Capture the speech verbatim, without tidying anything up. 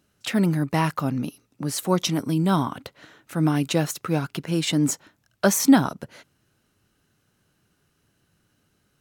Turning her back on me was fortunately not, for my just preoccupations, a snub.